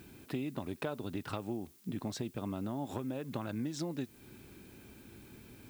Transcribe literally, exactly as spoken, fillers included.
dans le cadre des travaux du Conseil permanent, remettre dans la maison des